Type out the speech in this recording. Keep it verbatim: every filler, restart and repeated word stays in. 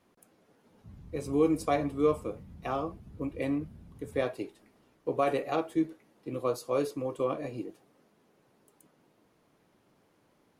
Es wurden zwei Entwürfe, R und N, gefertigt, wobei der R-Typ den Rolls-Royce-Motor erhielt.